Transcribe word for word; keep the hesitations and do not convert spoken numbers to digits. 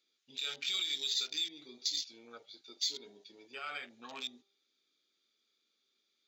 I campioni dimostrativi consistono in una presentazione multimediale non